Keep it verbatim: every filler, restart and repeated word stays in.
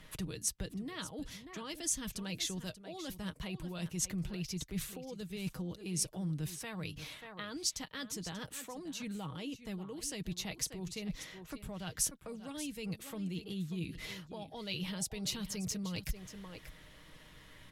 afterwards, but now drivers have to make sure that all of that paperwork is completed before the vehicle is on the ferry. And to add to that, from July, there will also be checks brought in for products arriving from the E U. Well, Ollie has been chatting to Mike.